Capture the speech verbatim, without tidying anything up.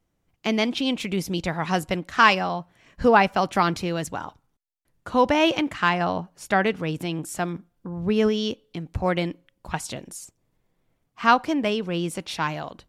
And then she introduced me to her husband, Kyle, who I felt drawn to as well. Kobe and Kyle started raising some really important questions. How can they raise a child